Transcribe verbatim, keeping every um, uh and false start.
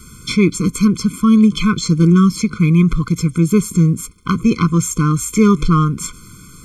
Troops attempt to finally capture the last Ukrainian pocket of resistance at the Azovstal steel plant.